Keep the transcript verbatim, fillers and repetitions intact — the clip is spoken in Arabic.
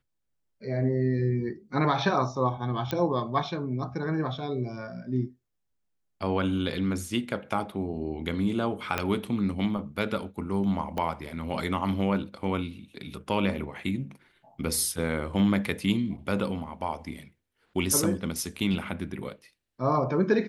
يعني انا بعشقها الصراحه، انا بعشقها وبعشق من اكتر الاغاني اللي بعشقها ل- ليه. هو ال- المزيكا بتاعته جميلة، وحلاوتهم ان هم بدأوا كلهم مع بعض. يعني هو اي نعم، هو ال- هو ال- اللي طالع الوحيد، بس آه، هم كتيم بدأوا مع بعض يعني، طب ولسه متمسكين لحد دلوقتي. اه طب انت ليك